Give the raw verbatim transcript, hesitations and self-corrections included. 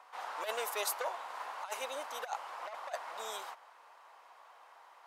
manifesto akhirnya tidak dapat di